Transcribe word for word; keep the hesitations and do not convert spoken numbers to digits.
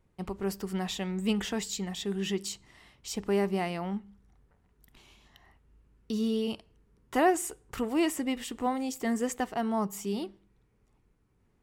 po prostu w naszym, w większości naszych żyć się pojawiają. I teraz próbuję sobie przypomnieć ten zestaw emocji